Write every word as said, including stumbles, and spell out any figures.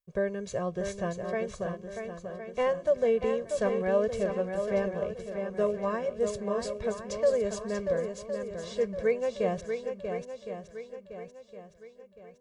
Burnham's eldest son, Franklin, and the lady, some relative of the family, though why this most punctilious member should bring a guest